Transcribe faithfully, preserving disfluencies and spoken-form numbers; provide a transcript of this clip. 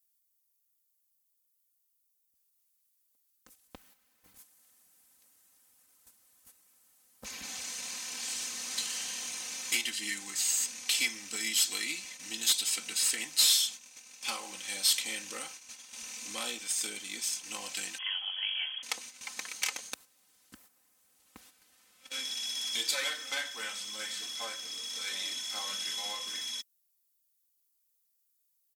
Interview with Kim Beazley, Minister for Defence, Parliament House, Canberra, May the thirtieth, nineteen... It's a background for me for a paper that the Parliamentary Library